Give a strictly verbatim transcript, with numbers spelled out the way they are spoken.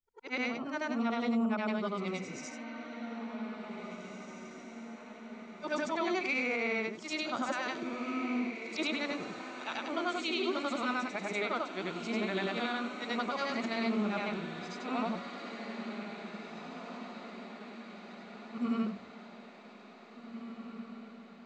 Esta tengo cambiado dos veces. Yo creo que sí, o sea, sí, algunos sí, unos son más exagerados, pero sí, en relación, tengo todo que estar en un cambio.